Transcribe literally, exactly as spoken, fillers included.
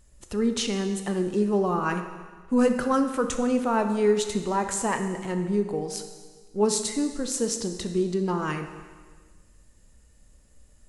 three chins and an eagle eye, who had clung for twenty-five years to black satin and bugles, was too persistent to be denied.